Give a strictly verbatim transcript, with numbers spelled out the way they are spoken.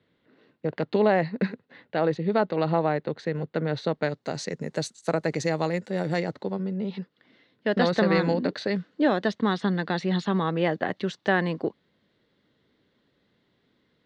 jotka tulee, tai olisi hyvä tulla havaituksi, mutta myös sopeuttaa siitä niitä strategisia valintoja yhä jatkuvammin niihin joo, nouseviin mä, muutoksiin. Joo, tästä mä oon Sannan kanssa ihan samaa mieltä, että just tämä niin kuin